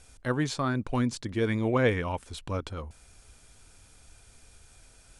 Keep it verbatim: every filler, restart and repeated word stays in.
Every sign points to getting away off this plateau.